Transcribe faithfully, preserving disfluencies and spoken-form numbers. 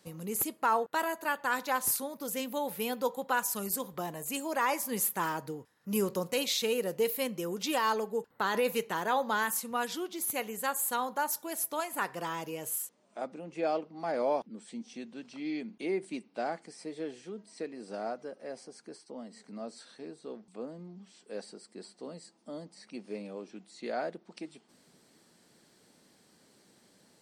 municipal para tratar de assuntos envolvendo ocupações urbanas e rurais no estado. Newton Teixeira defendeu o diálogo para evitar ao máximo a judicialização das questões agrárias. Abrir um diálogo maior no sentido de evitar que seja judicializada essas questões, que nós resolvamos essas questões antes que venha ao judiciário, porque de